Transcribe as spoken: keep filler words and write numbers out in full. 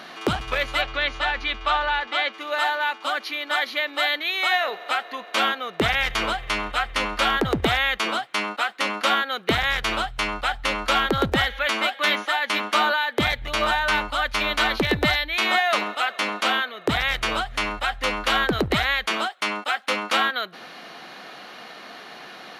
Foi sequência de pau lá dentro, ela continua gemendo e eu catucando dentro, catucando dentro, catucando dentro, catucando dentro. Foi sequência de pau lá dentro, ela continua gemendo e eu catucando dentro, catucando dentro, catucando dentro.